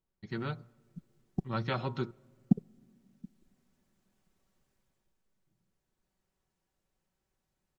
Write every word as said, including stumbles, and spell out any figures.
كده. وبعد كده احط.